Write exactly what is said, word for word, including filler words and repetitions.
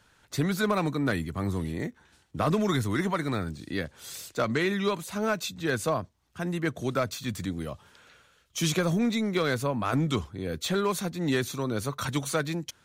재밌을만 하면 끝나, 이게 방송이. 나도 모르겠어. 왜 이렇게 빨리 끝나는지. 예. 자, 매일 유업 상하 치즈에서 한입에 고다 치즈 드리고요. 주식회사 홍진경에서 만두, 예. 첼로 사진 예술원에서 가족 사진